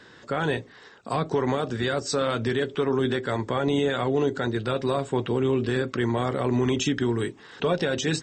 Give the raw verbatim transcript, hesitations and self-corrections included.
Cane a curmat viața directorului de campanie a unui candidat la fotoliul de primar al municipiului. Toate acestea